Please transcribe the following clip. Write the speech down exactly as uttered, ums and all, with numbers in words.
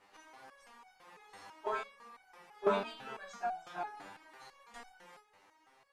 Hoy, hoy